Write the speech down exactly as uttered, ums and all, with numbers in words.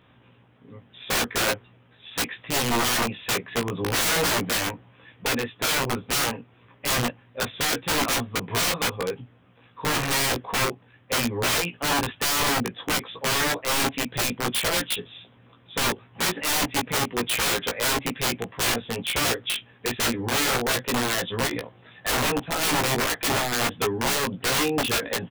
circa sixteen ninety-six. It was long then, but it still was done. And a certain of the brotherhood who had, quote, a right understanding betwixt all anti-papal churches. So this anti-papal church or anti-papal Protestant church, they say real recognize real. At one time they recognized the real danger and